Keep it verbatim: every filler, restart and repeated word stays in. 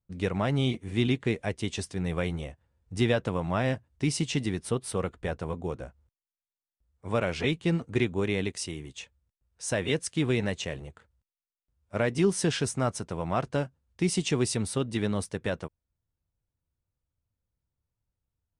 Германией в Великой Отечественной войне девятого мая тысяча девятьсот сорок пятого года. Ворожейкин Григорий Алексеевич. Советский военачальник. Родился шестнадцатого марта тысяча восемьсот девяносто пятого года.